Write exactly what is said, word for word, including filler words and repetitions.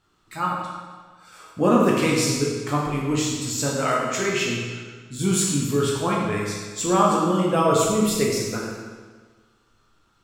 count. One of the cases that the company wishes to send to arbitration, Zuski versus Coinbase, surrounds a million dollar sweepstakes event.